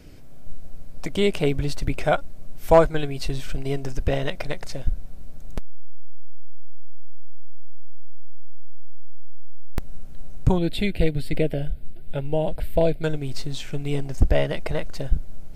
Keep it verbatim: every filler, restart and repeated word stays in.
The gear cable is to be cut five millimeters from the end of the bayonet connector. Pull the two cables together and mark five millimeters from the end of the bayonet connector.